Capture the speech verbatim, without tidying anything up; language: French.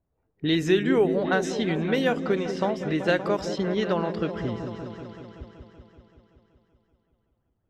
Les élus auront ainsi une meilleure connaissance des accords signés dans l'entreprise.